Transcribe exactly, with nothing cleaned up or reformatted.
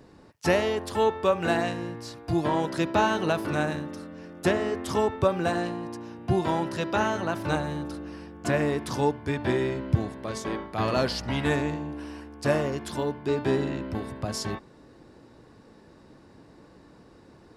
T'es trop omelette pour entrer par la fenêtre. T'es trop omelette pour entrer par la fenêtre. T'es trop bébé pour passer par la cheminée. T'es trop bébé pour passer